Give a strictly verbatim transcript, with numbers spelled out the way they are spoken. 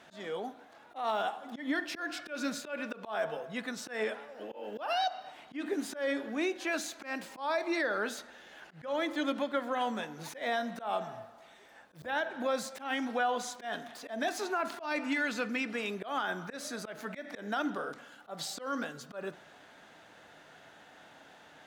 you. Uh, your, your church doesn't study the Bible. You can say, what? You can say, we just spent five years going through the book of Romans, and um, that was time well spent. And this is not five years of me being gone. This is, I forget the number of sermons, but it